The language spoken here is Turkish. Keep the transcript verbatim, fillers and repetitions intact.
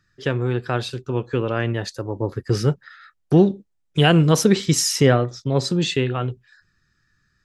böyle karşılıklı bakıyorlar aynı yaşta baba ve kızı. Bu yani nasıl bir hissiyat, nasıl bir şey? Yani